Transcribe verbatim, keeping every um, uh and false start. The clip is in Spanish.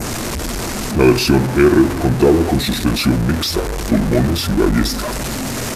La versión R contaba con suspensión mixta, pulmones y ballesta.